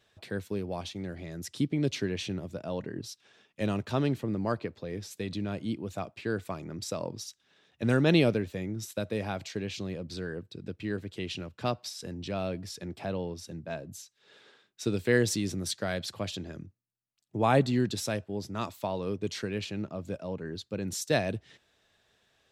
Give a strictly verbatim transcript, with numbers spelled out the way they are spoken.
carefully washing their hands, keeping the tradition of the elders. And on coming from the marketplace, they do not eat without purifying themselves. And there are many other things that they have traditionally observed, the purification of cups and jugs and kettles and beds. So the Pharisees and the scribes questioned him, "Why do your disciples not follow the tradition of the elders, but instead